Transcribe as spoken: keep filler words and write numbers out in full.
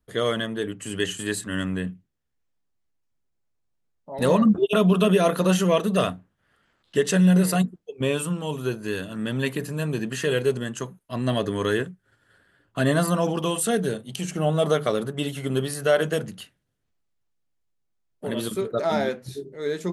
Ya önemli değil. üç yüz beş yüz yesin önemli değil. Ne Ama oğlum bir ara burada bir arkadaşı vardı da geçenlerde hı, sanki mezun mu oldu dedi. Yani memleketinden mi dedi. Bir şeyler dedi ben çok anlamadım orayı. Hani en azından o burada olsaydı iki üç gün onlar da kalırdı. bir iki günde biz idare ederdik. Hani bizi orası, ha, evet, öyle çok